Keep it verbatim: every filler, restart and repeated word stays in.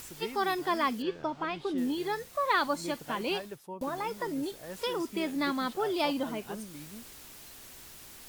एकीकरणका लागि तपाईको निरन्तर आवश्यकताले मलाई त निकै उत्तेजनामा पो ल्याइरहेको छ।